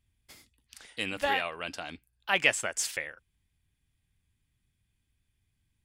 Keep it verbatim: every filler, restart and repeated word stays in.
in the that, three-hour runtime. I guess that's fair.